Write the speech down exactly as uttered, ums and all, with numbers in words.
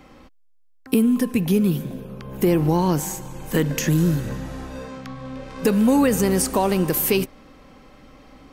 In the beginning, there was the dream. The Muezzin is calling the faith.